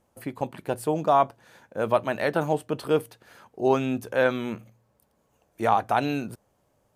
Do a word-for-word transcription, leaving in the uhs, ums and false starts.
viel Komplikation gab, äh, was mein Elternhaus betrifft. Und ähm, ja, dann